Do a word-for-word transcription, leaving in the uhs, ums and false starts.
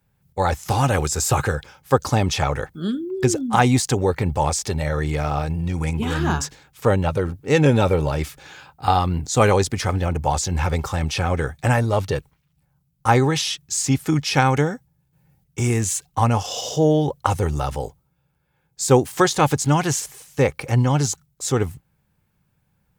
or I thought I was a sucker for clam chowder. Because mm. I used to work in Boston area, New England, yeah. for another, in another life. Um, so I'd always be traveling down to Boston having clam chowder, and I loved it. Irish seafood chowder is on a whole other level. So first off, it's not as thick and not as sort of